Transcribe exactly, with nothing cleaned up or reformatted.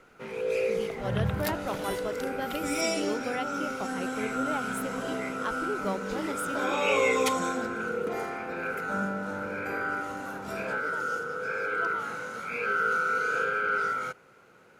বিপদত কৰা প্ৰকল্পটোৰ বাবে চি ই অ' গৰাকীয়ে সহায় কৰিবলৈ আহিছে বুলি আপুনি গম পোৱা নাছিল?